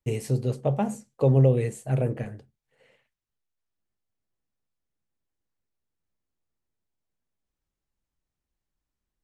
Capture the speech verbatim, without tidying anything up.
de esos dos papás. ¿Cómo lo ves arrancando?